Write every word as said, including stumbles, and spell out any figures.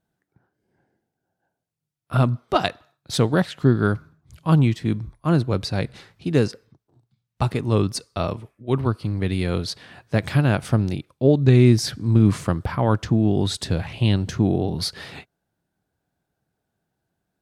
Uh, but, so Rex Kruger on YouTube, on his website, he does bucket loads of woodworking videos that kind of from the old days move from power tools to hand tools.